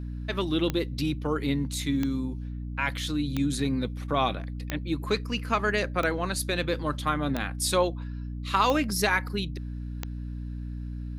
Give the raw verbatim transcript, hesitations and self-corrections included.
dive a little bit deeper into actually using the product. And you quickly covered it, but I want to spend a bit more time on that. So how exactly